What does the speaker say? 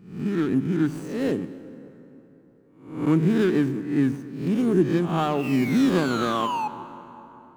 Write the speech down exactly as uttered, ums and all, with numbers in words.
When he is, is eating the Gentile you read about,